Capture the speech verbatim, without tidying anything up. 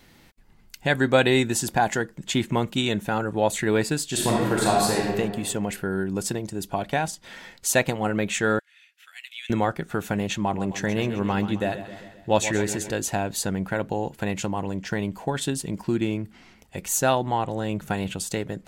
Hey everybody, this is Patrick, the Chief Monkey and founder of Wall Street Oasis. Just wanted to first off say thank you so much for listening to this podcast. Second, want to make sure for any of you in the market for financial modeling training, remind you that Wall Street Oasis does have some incredible financial modeling training courses, including Excel modeling, financial statement